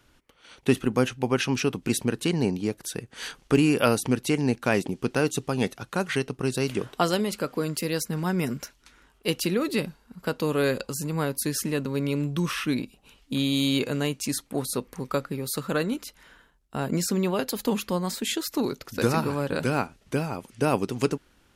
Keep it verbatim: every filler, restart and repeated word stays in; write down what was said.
То есть, при, по большому счету, при смертельной инъекции, при а, смертельной казни пытаются понять, а как же это произойдет? А заметь, какой интересный момент. Эти люди, которые занимаются исследованием души и найти способ, как ее сохранить, не сомневаются в том, что она существует, кстати да, говоря. Да, да, да, вот в этом...